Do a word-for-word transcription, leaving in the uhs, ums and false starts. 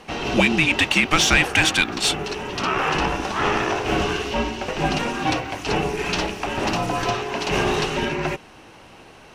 We need to keep a safe distance.